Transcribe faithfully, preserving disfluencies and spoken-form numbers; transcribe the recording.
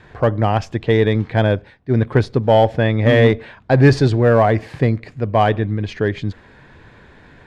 prognosticating, kind of doing the crystal ball thing. Hey, mm-hmm. uh, this is where I think the Biden administration's